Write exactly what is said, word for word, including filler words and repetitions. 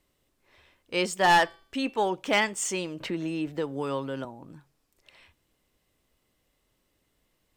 is that people can't seem to leave the world alone.